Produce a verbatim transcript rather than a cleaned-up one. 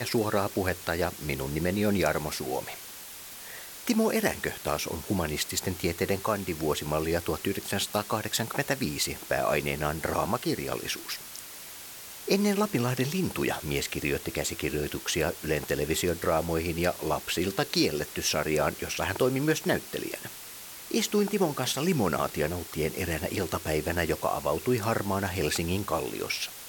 ja suoraa puhetta ja minun nimeni on Jarmo Suomi. Timo Eränkö taas on humanististen tieteiden kandivuosimallia tuhatyhdeksänsataakahdeksankymmentäviisi pääaineenaan draamakirjallisuus. Ennen Lapinlahden lintuja mies kirjoitti käsikirjoituksia Ylen televisiodraamoihin ja Lapsilta kielletty sarjaan, jossa hän toimi myös näyttelijänä. Istuin Timon kanssa limonaatia nauttien eräänä iltapäivänä, joka avautui harmaana Helsingin kalliossa.